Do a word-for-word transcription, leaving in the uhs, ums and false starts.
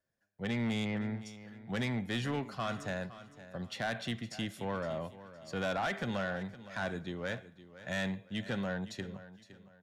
winning memes, winning visual content from ChatGPT four point oh so that I can learn how to do it and you can learn too.